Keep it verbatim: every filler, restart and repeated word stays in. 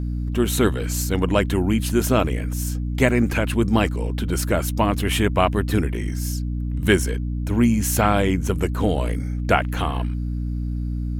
After service and would like to reach this audience, get in touch with Michael to discuss sponsorship opportunities. Visit three sides of the coin dot com.